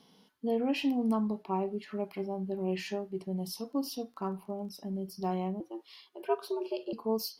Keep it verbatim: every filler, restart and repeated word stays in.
The irrational number pi, which represents the ratio between a circle's circumference and its diameter, approximately equals